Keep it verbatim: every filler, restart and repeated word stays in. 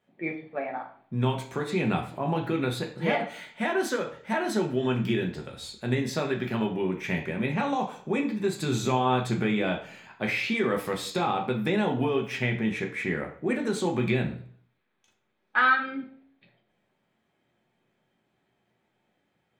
beautifully enough. Not pretty enough. Oh my goodness. Yeah. How, how does a how does a woman get into this and then suddenly become a world champion? I mean, how long? When did this desire to be a a shearer for a start, but then a world championship shearer? Where did this all begin? Um.